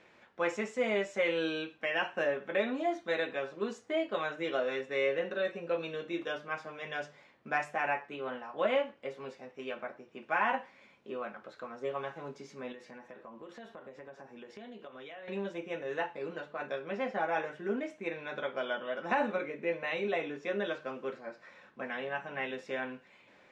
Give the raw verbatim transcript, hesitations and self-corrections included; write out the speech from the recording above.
Pues ese es el pedazo de premio, espero que os guste. Como os digo, desde dentro de cinco minutitos más o menos va a estar activo en la web, es muy sencillo participar. Y bueno, pues como os digo, me hace muchísima ilusión hacer concursos porque sé que os hace ilusión y como ya venimos diciendo desde hace unos cuantos meses, ahora los lunes tienen otro color, ¿verdad? Porque tienen ahí la ilusión de los concursos. Bueno, a mí me hace una ilusión